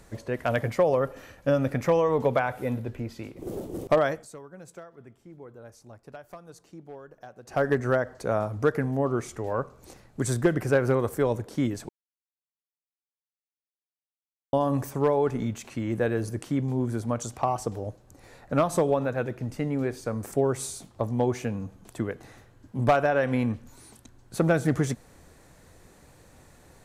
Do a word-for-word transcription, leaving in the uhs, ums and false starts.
stick on a controller, and then the controller will go back into the P C. All right, so we're going to start with the keyboard that I selected. I found this keyboard at the Tiger Direct uh, brick and mortar store, which is good because I was able to feel all the keys. Long throw to each key, that is, the key moves as much as possible, and also one that had a continuous um, force of motion to it. By that I mean, sometimes when you push the